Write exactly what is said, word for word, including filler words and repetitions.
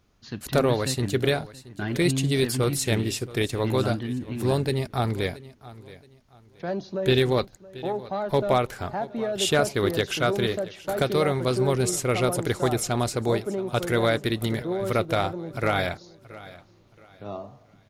второго сентября тысяча девятьсот семьдесят третьего года в Лондоне, Англия. Перевод. О Партха, счастливы те кшатрии, которым возможность сражаться приходит сама собой, открывая перед ними врата рая.